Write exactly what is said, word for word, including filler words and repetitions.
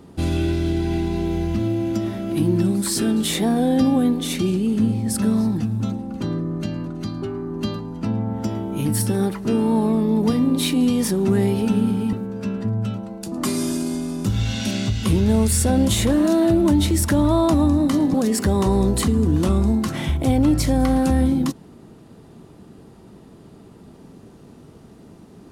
Ain't no sunshine when she's gone. It's not warm when she's away. Ain't no sunshine when she's gone. Always gone too long. Anytime